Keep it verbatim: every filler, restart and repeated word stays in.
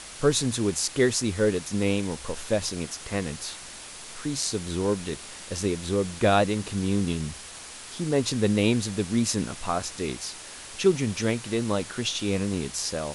Persons who had scarcely heard its name were professing its tenets. Priests absorbed it as they absorbed God in communion. He mentioned the names of the recent apostates. Children drank it in like Christianity itself.